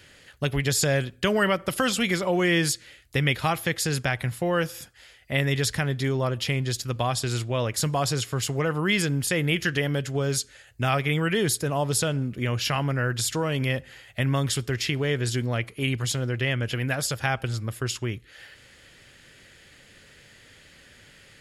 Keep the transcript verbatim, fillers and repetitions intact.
like we just said, don't worry about the first week is always they make hot fixes back and forth. And they just kind of do a lot of changes to the bosses as well. Like some bosses, for whatever reason, say nature damage was not getting reduced. And all of a sudden, you know, shaman are destroying it. And monks with their chi wave is doing like eighty percent of their damage. I mean, that stuff happens in the first week.